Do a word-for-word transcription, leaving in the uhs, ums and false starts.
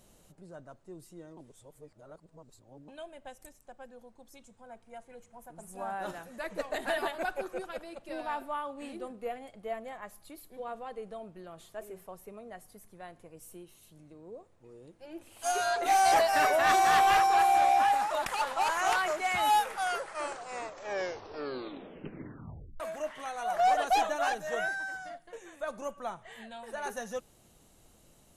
plus adapté aussi, hein, non, mais parce que si tu n'as pas de recoupe, si tu prends la cuillère filo, tu prends ça comme voilà. ça. D'accord. Alors, on va conclure avec... Euh... Pour avoir, oui, donc dernière, dernière astuce, pour mm. avoir des dents blanches. Ça, c'est mm. forcément une astuce qui va intéresser Philo. Oui. Mm. Gros plan là, là. Fais un gros plan. Non. Ça, là, c'est